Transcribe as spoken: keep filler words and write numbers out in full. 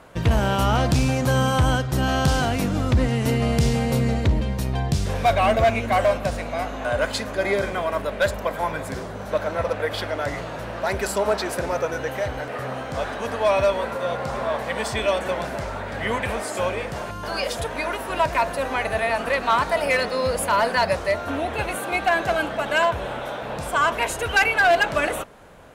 ತುಂಬಾ ಗಾಢವಾಗಿ ಕಾಡುವಂತ cinema. Rakshit ಕರಿಯರ್ನ one of the best performance ಇದು ಕನ್ನಡದ ಪ್ರೇಕ್ಷಕನಾಗಿ. ಥ್ಯಾಂಕ್ ಯು ಸೋ ಮಚ್ ಈ ಸಿನಿಮಾ ತಂದಿದ್ದಕ್ಕೆ. ಅದ್ಭುತವಾದ ಒಂದು ಕೆಮಿಸ್ಟ್ರಿ ಇರುವಂಥ ಒಂದು ಬ್ಯೂಟಿಫುಲ್ ಸ್ಟೋರಿ. ಎಷ್ಟು ಬ್ಯೂಟಿಫುಲ್ ಆಗಿ ಕ್ಯಾಪ್ಚರ್ ಮಾಡಿದ್ದಾರೆ ಅಂದರೆ ಮಾತಲ್ಲಿ ಹೇಳೋದು ಸಾಲದಾಗತ್ತೆ. ಮೂಕ ವಿಸ್ಮಿತ ಅಂತ ಒಂದು ಪದ ಸಾಕಷ್ಟು ಬಾರಿ ನಾವೆಲ್ಲ ಬಳಸಿ